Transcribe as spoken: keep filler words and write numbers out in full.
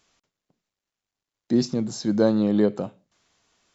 песня до свидания лето